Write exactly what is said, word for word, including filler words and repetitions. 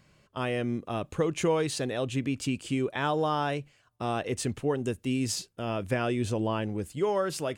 I am uh, pro-choice and L G B T Q ally. Uh, it's important that these uh, values align with yours. Like,